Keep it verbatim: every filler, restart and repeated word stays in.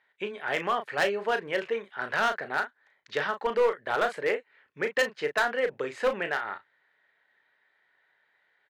ᱤᱧ ᱟᱭᱢᱟ ᱯᱷᱞᱟᱭᱳভাᱨ ᱧᱮᱞᱛᱮᱧ ᱟᱸᱫᱷᱟ ᱟᱠᱟᱱᱟ ᱡᱟᱦᱟᱸ ᱠᱚᱫᱚ ᱰᱟᱞᱟᱥ ᱨᱮ ᱢᱤᱫᱴᱟᱝ ᱪᱮᱛᱟᱱ ᱨᱮ ᱵᱟᱹᱭᱥᱟᱹᱣ ᱢᱮᱱᱟᱜᱼᱟ᱾